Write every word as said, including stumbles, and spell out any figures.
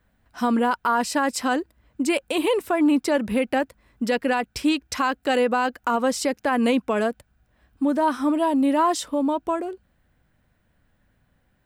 हमरा आशा छल जे एहन फर्नीचर भेटत जकरा ठीक ठाक करयबाक आवश्यकता नहि पड़त, मुदा हमरा निराश होमय पड़ल।